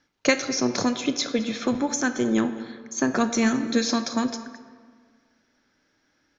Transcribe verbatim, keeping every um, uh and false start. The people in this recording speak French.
quatre cent trente-huit rue du Faubourg Saint-Aignan, cinquante et un, deux cent trente,